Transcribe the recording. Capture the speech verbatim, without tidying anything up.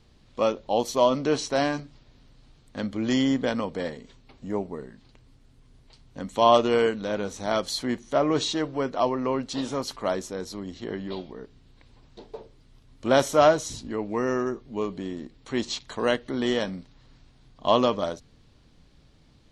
but also understand and believe and obey your word. And Father, let us have sweet fellowship with our Lord Jesus Christ as we hear your word. Bless us. Your word will be preached correctly, and all of us